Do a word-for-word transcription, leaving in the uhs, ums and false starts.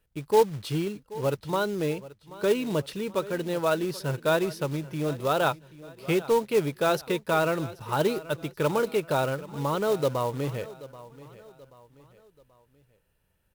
इकोप झील वर्तमान में कई मछली पकड़ने वाली सहकारी समितियों द्वारा खेतों के विकास के कारण भारी अतिक्रमण के कारण मानव दबाव में है।